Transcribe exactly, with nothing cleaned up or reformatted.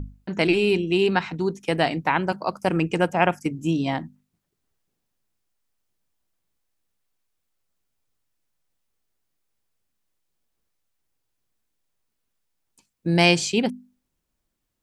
انت ليه ليه محدود كده؟ انت عندك اكتر من كده تعرف تديه يعني. ماشي بس.